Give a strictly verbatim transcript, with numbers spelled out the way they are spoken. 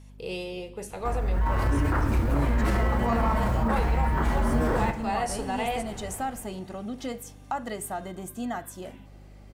e questa cosa mi è un po' poi però forse ecco adesso da rest... este necesar să introduceți adresa de destinație.